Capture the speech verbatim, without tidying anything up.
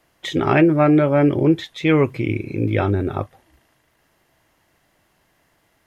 zwischen Einwanderern und Cherokee-Indianern ab.